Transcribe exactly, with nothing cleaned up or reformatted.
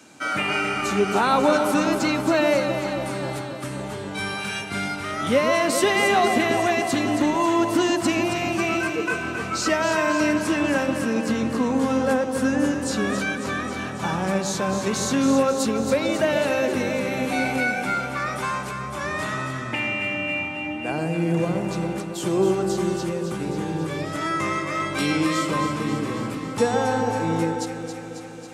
只怕我自己会，也许有天会情不自禁，想念自让自己苦了自己，爱上你是我情非得已，难以忘记初次见你，一双迷人的眼睛。